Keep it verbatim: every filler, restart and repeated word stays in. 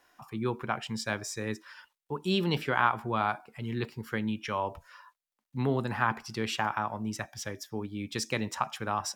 for your production services, or even if you're out of work and you're looking for a new job, more than happy to do a shout out on these episodes for you. Just get in touch with us